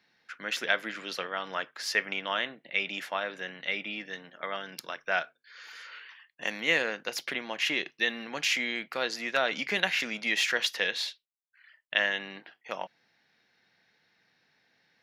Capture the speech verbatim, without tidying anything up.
Commercially average was around like seventy-nine, eighty-five, then eighty, then around like that. And yeah, that's pretty much it. Then once you guys do that, you can actually do a stress test, and yeah.